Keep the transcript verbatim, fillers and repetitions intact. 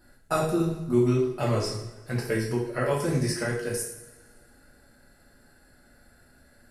Apple, Google, Amazon, and Facebook are often described as